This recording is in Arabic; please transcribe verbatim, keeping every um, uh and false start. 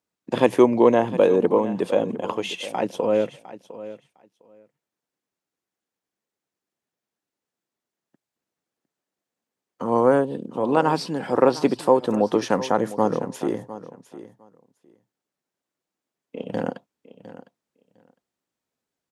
دخل فيهم جونه بقى ريباوند، فاهم، ما يخشش في عيل صغير. هو والله انا حاسس ان الحراس دي بتفوت الموتوشة، مش عارف مالهم في ايه يعني.